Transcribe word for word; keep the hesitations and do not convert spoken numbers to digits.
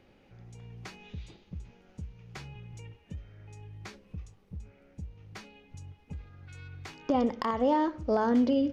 Dan area laundry